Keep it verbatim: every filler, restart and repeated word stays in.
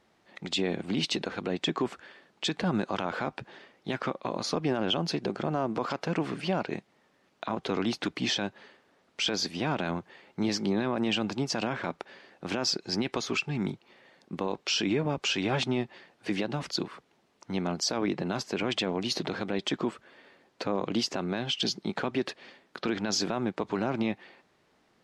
gdzie w liście do Hebrajczyków czytamy o Rahab jako o osobie należącej do grona bohaterów wiary. Autor listu pisze: przez wiarę nie zginęła nierządnica Rahab wraz z nieposłusznymi, bo przyjęła przyjaźnie wywiadowców. Niemal cały jedenasty rozdział listu do Hebrajczyków to lista mężczyzn i kobiet, których nazywamy popularnie